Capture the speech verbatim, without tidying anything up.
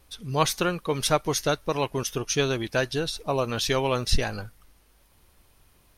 Mostren com s'ha apostat per la construcció d'habitatges a la nació valenciana.